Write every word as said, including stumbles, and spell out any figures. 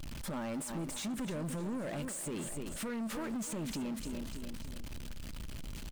Compliance with Juvederm Volure X C for important safety information.